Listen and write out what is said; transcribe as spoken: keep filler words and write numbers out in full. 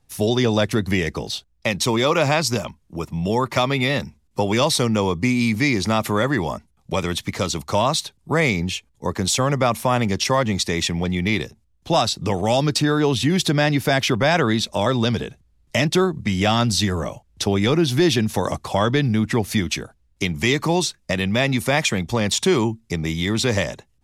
fully electric vehicles. And Toyota has them, with more coming in. But we also know a B E V is not for everyone, whether it's because of cost, range, or concern about finding a charging station when you need it. Plus, the raw materials used to manufacture batteries are limited. Enter Beyond Zero, Toyota's vision for a carbon-neutral future. In vehicles and in manufacturing plants, too, in the years ahead.